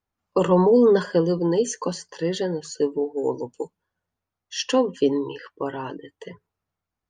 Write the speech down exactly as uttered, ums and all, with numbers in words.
Ромул нахилив низько стрижену сиву голову. Що б він міг порадити?